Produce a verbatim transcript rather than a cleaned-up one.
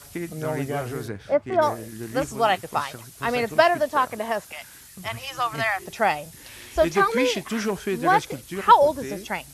Dans l'Édouard Joseph. It feels, this is what I could find. I mean, it's better than talking to Hesketh, and he's over there at the train. So tell me, what, how old is this train?